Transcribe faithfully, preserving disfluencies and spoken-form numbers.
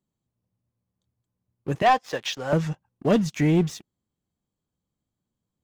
Without such love, one's dreams